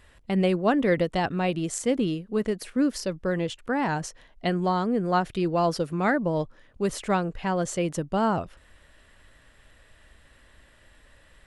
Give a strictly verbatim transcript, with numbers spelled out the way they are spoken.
And they wondered at that mighty city, with its roofs of burnished brass, and long and lofty walls of marble, with strong palisades above.